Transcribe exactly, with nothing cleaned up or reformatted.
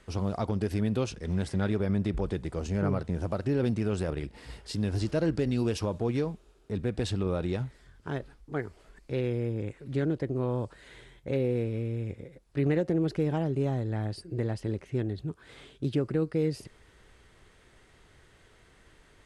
Son acontecimientos en un escenario obviamente hipotético. Señora sí. Martínez, a partir del veintidós de abril, si necesitara el P N V su apoyo, ¿el P P se lo daría? A ver, bueno, eh, yo no tengo... Eh, primero tenemos que llegar al día de las, de las elecciones, ¿no? Y yo creo que es